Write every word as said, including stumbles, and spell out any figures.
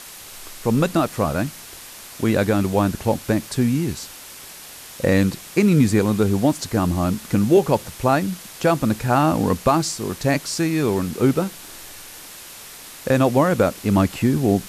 From midnight Friday, we are going to wind the clock back two years. And any New Zealander who wants to come home can walk off the plane, jump in a car or a bus or a taxi or an Uber, and not worry about M I Q or